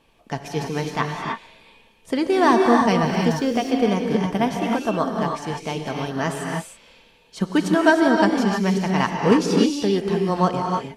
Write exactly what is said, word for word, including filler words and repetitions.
学習しました。それでは今回は復習だけでなく新しいことも学習したいと思います。食事の場面を学習しましたから、おいしいという単語もやって